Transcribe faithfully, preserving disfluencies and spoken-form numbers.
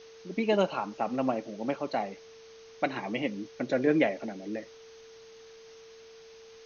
แล้วพี่ก็จะถามซ้ำทำไมผมก็ไม่เข้าใจปัญหาไม่เห็นมันจะเรื่องใหญ่ขนาดนั้นเลย